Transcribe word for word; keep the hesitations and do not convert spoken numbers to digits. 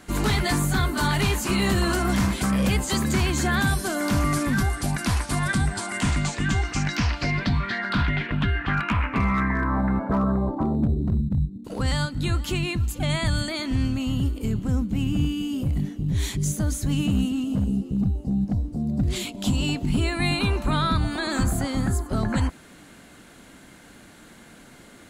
When that somebody's you, it's just deja vu. Well, you keep telling me it will be so sweet. Keep hearing promises, but when